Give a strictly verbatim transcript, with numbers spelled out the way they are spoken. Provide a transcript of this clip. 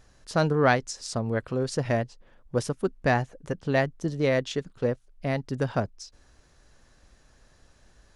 To the right, somewhere close ahead, was a footpath that led to the edge of the cliff and to the hut.